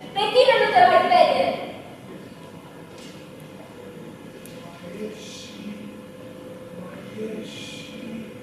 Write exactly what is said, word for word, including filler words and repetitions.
Pe tine nu te mai vede.